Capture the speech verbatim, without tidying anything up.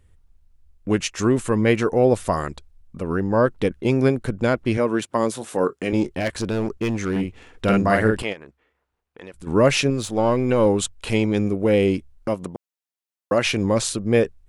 which drew from Major Oliphant the remark that England could not be held responsible for any accidental injury done by her cannon. And if the Russians' long nose came in the way of the Russian must submit